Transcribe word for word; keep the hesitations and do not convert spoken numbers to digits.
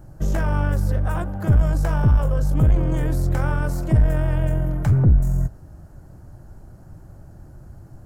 Счастье оказалось, мы не в сказке.